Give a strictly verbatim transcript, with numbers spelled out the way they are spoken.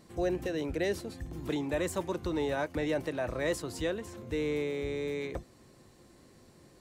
fuente de ingresos, brindar esa oportunidad mediante las redes sociales de